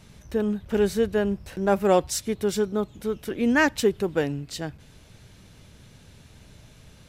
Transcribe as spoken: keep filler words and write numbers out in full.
ten prezydent Nawrocki, to że no, to, to inaczej to będzie.